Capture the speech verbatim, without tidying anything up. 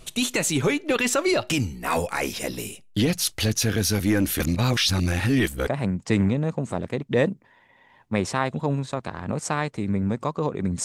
Nicht, dass ich heute noch reserviere. Genau, Eicherle. Jetzt Plätze reservieren für Bausame Hilfe. Cái hành trình ấy nó không phải là cái đích đến. Mày sai cũng không sao cả, nói sai thì mình mới có cơ hội để mình